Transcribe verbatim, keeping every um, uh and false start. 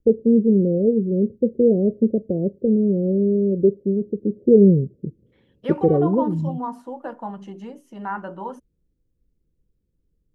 pouquinho de mais, gente, porque acham que a pasta não é docinho o suficiente. E Eu, por como aí não vai. consumo açúcar, como te disse, nada doce,